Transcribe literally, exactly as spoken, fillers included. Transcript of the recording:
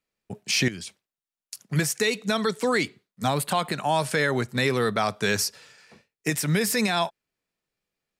shoes. Mistake number three. I was talking off air with Naylor about this. It's missing out